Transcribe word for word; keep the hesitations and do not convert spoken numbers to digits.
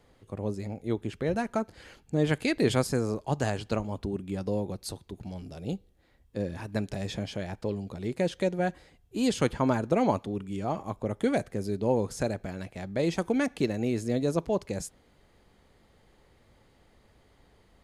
akkor hoz ilyen jó kis példákat. Na és a kérdés az, hogy ez az adásdramaturgia dolgot szoktuk mondani, hát nem teljesen saját tollunkkal lékeskedve, és hogyha már dramaturgia, akkor a következő dolgok szerepelnek ebbe, és akkor meg kéne nézni, hogy ez a podcast